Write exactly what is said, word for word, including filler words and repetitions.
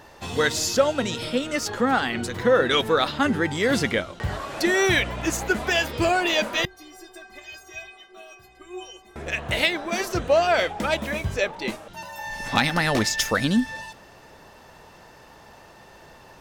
where so many heinous crimes occurred over a hundred years ago. Dude, this is the best party I've been to since I passed out in your mom's pool. Uh, hey, where's the bar? My drink's empty. Why am I always training?